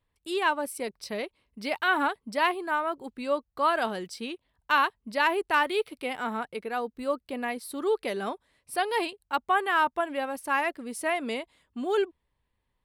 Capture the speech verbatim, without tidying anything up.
ई आवश्यक छै जे अहाँ जाहि नामक उपयोग कऽ रहल छी आ जाहि तारीखकेँ अहाँ एकरा उपयोग कयनाय शुरू कयलहुँ, सङ्गहि अपन आ अपन व्यवसायक विषयमे मूल।